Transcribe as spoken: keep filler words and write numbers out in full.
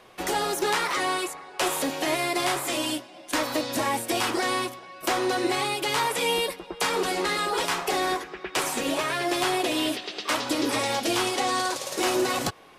Close my eyes, it's a fantasy. Perfect plastic life from a magazine. And when I wake up, it's reality. I can have it all. Make my